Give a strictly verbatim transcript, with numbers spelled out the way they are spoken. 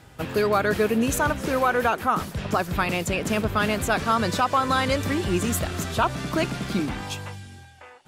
On Clearwater, go to Nissan of Clearwater dot com. Apply for financing at Tampa Finance dot com and shop online in three easy steps. Shop, click, huge.